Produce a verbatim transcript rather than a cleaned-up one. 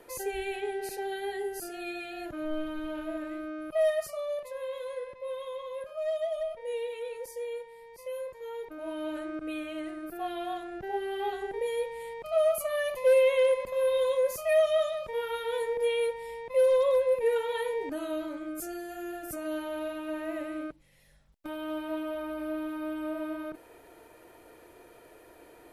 心生喜爱，耶稣真不如明星，向他冠冕放光明，他在天堂享安宁，永远能自在。